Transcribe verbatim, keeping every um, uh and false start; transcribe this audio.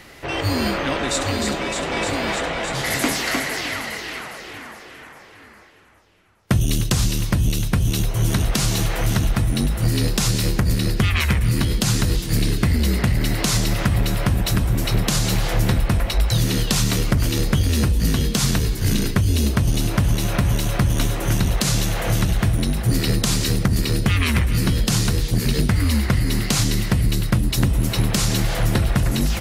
Not this time. This time, this time, this time, this time.